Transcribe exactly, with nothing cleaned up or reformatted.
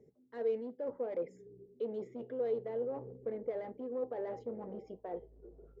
A Benito Juárez, hemiciclo a Hidalgo, frente al antiguo Palacio Municipal.